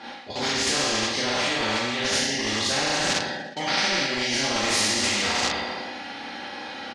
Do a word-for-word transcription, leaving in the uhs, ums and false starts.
Professeur de littérature à l'Université de Lausanne, enchaîne le lisant avec ses étudiants.